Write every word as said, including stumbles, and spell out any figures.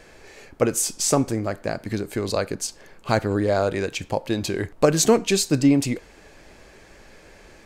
But it's something like that because it feels like it's hyper reality that you've popped into. But it's not just the D M T.